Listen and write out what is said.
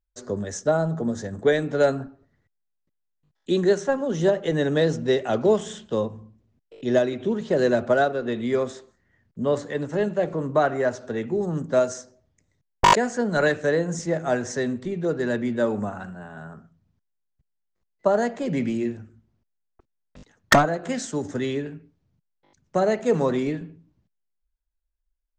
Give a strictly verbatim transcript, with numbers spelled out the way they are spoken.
¿Cómo están? ¿Cómo se encuentran? Ingresamos ya en el mes de agosto y la liturgia de la palabra de Dios nos enfrenta con varias preguntas que hacen referencia al sentido de la vida humana. ¿Para qué vivir? ¿Para qué sufrir? ¿Para qué morir?